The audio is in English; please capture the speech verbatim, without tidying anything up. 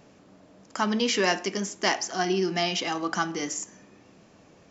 companies should have taken steps early to manage and overcome this